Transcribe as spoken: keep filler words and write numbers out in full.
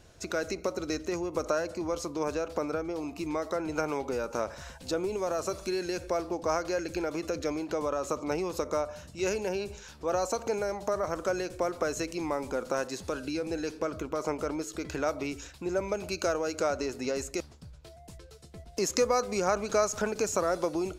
शिकायती पत्र देते हुए बताया कि वर्ष दो हज़ार पंद्रह में उनकी मां का निधन हो गया था। जमीन वरासत के लिए लेखपाल को कहा गया, लेकिन अभी तक जमीन का वरासत नहीं हो सका। यही नहीं, वरासत के नाम पर हल्का लेखपाल पैसे की मांग करता है, जिस पर डीएम ने लेखपाल कृपाशंकर मिश्र के खिलाफ भी निलंबन की कार्रवाई का आदेश दिया। इसके इसके बाद बिहार विकास खंड के सराय बबुइन